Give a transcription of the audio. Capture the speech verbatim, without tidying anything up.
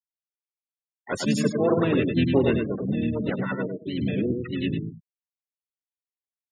Así se forma el equipo del torneo llamado Primer Unión.